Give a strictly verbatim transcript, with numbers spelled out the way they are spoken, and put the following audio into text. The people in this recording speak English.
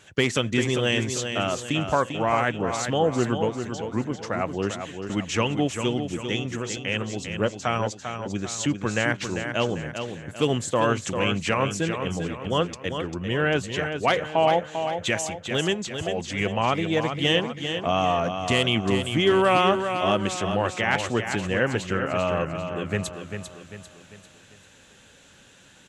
Based on Disneyland's uh, theme park ride, where a small riverboat brings a group of travelers through a jungle filled with dangerous animals and reptiles and with a supernatural element. The film stars Dwayne Johnson, Emily Blunt, Edgar Ramirez, Jack Whitehall, Jesse Plemons, Paul Giamatti yet again, uh, Danny Rovira, uh, Mister Mark Ashworth's in there, Mister Um, Vince Vince Vince.